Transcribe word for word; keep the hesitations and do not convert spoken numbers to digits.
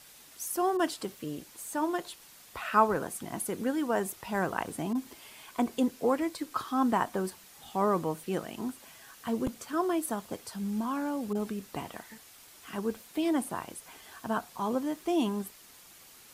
So much defeat, so much powerlessness. It really was paralyzing. And in order to combat those horrible feelings, I would tell myself that tomorrow will be better. I would fantasize about all of the things